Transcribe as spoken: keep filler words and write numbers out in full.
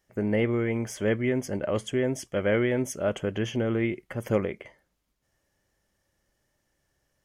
The neighboring Swabians and Austrians, Bavarians are traditionally Catholic.